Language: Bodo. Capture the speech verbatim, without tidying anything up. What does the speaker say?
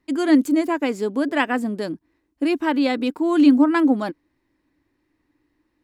बे गोरोन्थिनि थाखाय जोबोद रागा जोंदों! रेफारिया बेखौ लिंहरनांगौमोन!